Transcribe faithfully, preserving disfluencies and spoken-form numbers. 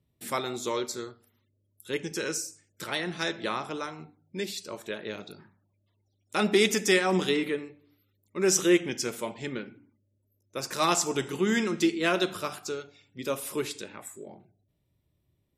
fallen sollte, regnete es dreieinhalb Jahre lang nicht auf der Erde. Dann betete er um Regen und es regnete vom Himmel. Das Gras wurde grün und die Erde brachte wieder Früchte hervor.